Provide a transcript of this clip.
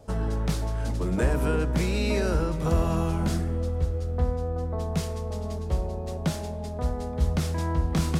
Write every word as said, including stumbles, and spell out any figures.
we'll never be apart.